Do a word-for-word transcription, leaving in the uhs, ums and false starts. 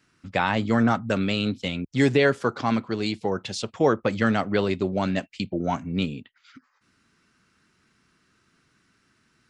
guy. You're not the main thing. You're there for comic relief or to support, but you're not really the one that people want and need.